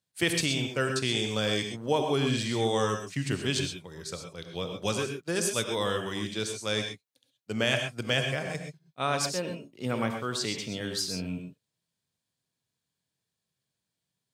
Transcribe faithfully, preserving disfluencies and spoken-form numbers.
fifteen, thirteen, like, what was your future vision for yourself? Like, what was it this? Like, or were you just like the math, the math guy? Uh, I spent, you know, my first eighteen years in